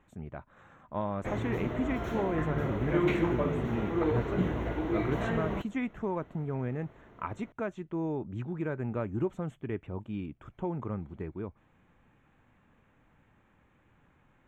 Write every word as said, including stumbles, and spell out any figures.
있습니다. 어, 사실 에이피지에이 투어에서는 우리나라 선수들 우승이 많았잖아요. 어, 그렇지만 피지에이 투어 같은 경우에는 아직까지도 미국이라든가 유럽 선수들의 벽이 두터운 그런 무대고요.